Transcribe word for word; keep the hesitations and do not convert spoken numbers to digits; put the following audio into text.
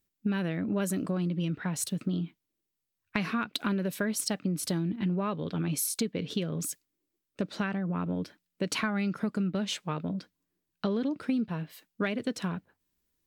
Mother wasn't going to be impressed with me. I hopped onto the first stepping stone and wobbled on my stupid heels. The platter wobbled. The towering crocum bush wobbled. A little cream puff right at the top.